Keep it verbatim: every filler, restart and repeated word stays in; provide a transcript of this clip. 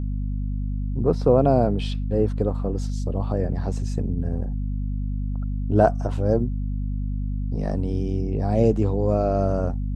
بص، هو انا مش شايف كده خالص الصراحة، يعني حاسس ان لا، فاهم؟ يعني عادي هو